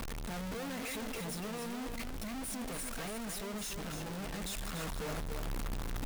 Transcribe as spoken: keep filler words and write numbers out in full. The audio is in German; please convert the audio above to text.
Ohne Krieg in Syrien dient sie der Freien Syrischen Armee als Sprachrohr.